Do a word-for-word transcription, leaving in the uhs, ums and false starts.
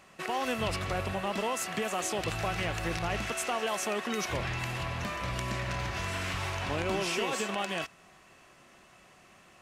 Упал немножко, поэтому наброс без особых помех. Виднайт подставлял свою клюшку. Ну и вот еще один момент.